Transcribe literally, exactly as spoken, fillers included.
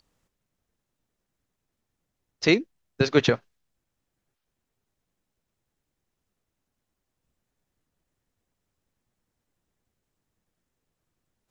¿Sí? Te escucho.